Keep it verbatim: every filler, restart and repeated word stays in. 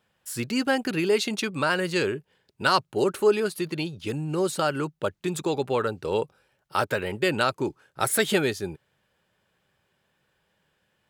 Citibank relationship manager నా portfolio స్థితిని ఎన్నోసార్లు పట్టించుకోకపోవడంతో అతడంటే నాకు అసహ్యమేసింది.